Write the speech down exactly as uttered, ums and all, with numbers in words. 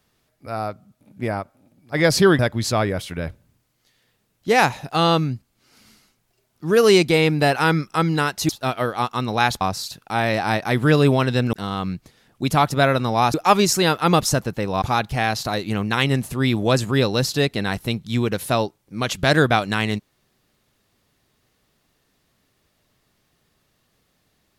uh, yeah, I guess here we heck we saw yesterday. Yeah, um, really a game that I'm I'm not too uh, or uh, on the last lost. I, I I really wanted them to. Um, we talked about it on the lost. Obviously, I'm, I'm upset that they lost. Podcast. I you know nine and three was realistic, and I think you would have felt much better about nine and.